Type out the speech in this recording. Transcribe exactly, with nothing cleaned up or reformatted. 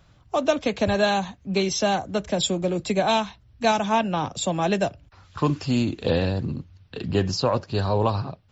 oo dalka Canada geysa dadka soo galootiga ah gaar ahaan Soomaalida runtii geedi socodkii hawlaha